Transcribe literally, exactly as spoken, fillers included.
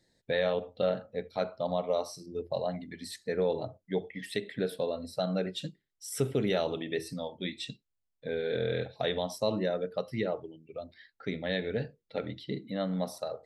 veyahut da e, kalp damar rahatsızlığı falan gibi riskleri olan, yok yüksek kilosu olan insanlar için sıfır yağlı bir besin olduğu için e, hayvansal yağ ve katı yağ bulunduran kıymaya göre tabii ki inanılmaz sağlıklı.